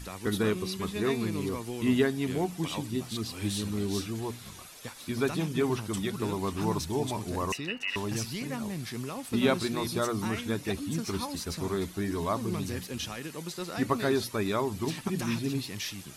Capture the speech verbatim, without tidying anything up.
когда я посмотрел на нее, и я не мог усидеть на спине моего животного. И затем девушка въехала во двор дома, у ворот которого я стоял. И я принялся размышлять о хитрости, которая привела бы меня. И пока я стоял, вдруг приблизились